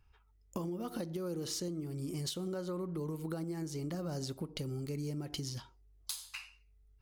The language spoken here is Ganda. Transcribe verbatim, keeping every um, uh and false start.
Omubaka Joel Ssenyonyi ensonga z'oludda oluvuganya nze ndaba azikutte mu ngeri ematiza.